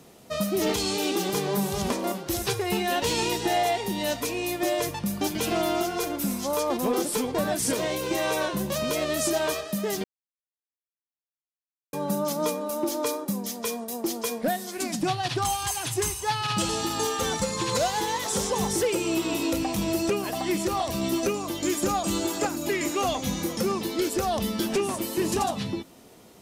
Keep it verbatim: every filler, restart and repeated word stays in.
Que ella vive, ella vive con todo amor. Con su corazón ella piensa en el grito de todas las chicas. Eso sí. Tú y yo, tú y yo, castigo. Tú y yo, tú y yo.